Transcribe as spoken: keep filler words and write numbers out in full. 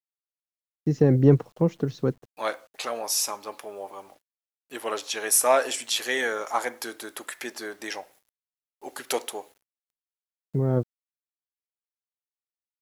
Si c'est un bien pour toi, je te le souhaite. Ouais, clairement, si c'est un bien pour moi, vraiment. Et voilà, je dirais ça, et je lui dirais euh, arrête de, de t'occuper de, des gens. Occupe-toi de toi. Ouais.